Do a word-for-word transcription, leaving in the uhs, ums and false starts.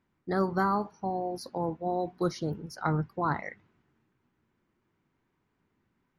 No valve halls or wall bushings are required.